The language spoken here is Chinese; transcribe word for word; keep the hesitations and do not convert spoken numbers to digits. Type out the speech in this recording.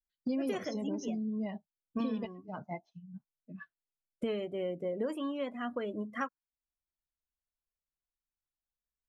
因为有些流行音乐听一遍就不想再听了，嗯、对吧？对对对，流行音乐它会你它